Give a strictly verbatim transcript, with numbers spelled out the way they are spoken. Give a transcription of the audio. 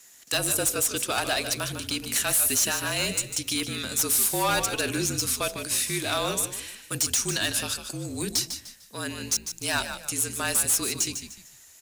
Das ist das, was Rituale eigentlich machen. Die geben krass Sicherheit, die geben sofort oder lösen sofort ein Gefühl aus und die tun einfach gut. Und ja, die sind meistens so integriert.